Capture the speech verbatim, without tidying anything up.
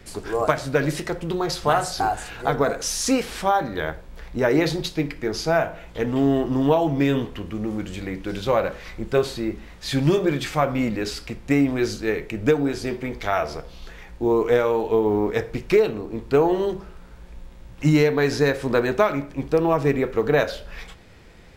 Lógico. A partir dali fica tudo mais fácil. Mais fácil Agora, se falha, e aí a gente tem que pensar é num, num aumento do número de leitores. Ora, então se, se o número de famílias que, tem, que dão o exemplo em casa o, é, o, é pequeno, então, e é, mas é fundamental, então não haveria progresso.